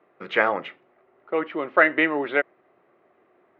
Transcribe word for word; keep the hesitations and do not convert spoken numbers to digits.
the challenge. Coach, when Frank Beamer was there,